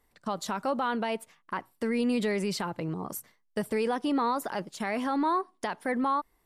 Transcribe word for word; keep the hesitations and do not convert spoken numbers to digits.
called Choco Bon Bites at three New Jersey shopping malls. The three lucky malls are the Cherry Hill Mall, Deptford Mall,